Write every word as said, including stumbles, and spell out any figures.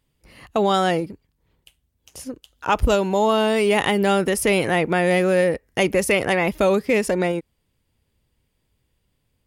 I want like upload more. Yeah, I know this ain't like my regular, like this ain't like my focus, like my